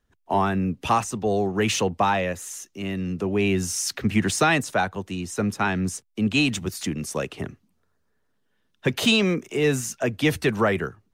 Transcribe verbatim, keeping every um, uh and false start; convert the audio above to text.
on possible racial bias in the ways computer science faculty sometimes engage with students like him. Hakeem is a gifted writer